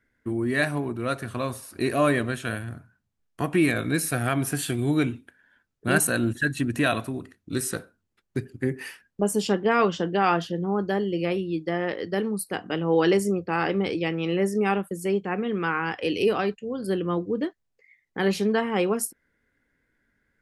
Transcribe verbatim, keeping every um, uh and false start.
وياهو دلوقتي خلاص اي اه يا باشا. بابي أنا لسه هعمل سيرش في جوجل، انا مم. هسأل شات جي بي تي على طول لسه. بس شجعه وشجعه عشان هو ده اللي جاي، ده ده المستقبل. هو لازم يتعامل، يعني لازم يعرف ازاي يتعامل مع ال إيه آي tools اللي موجودة، علشان ده هيوسع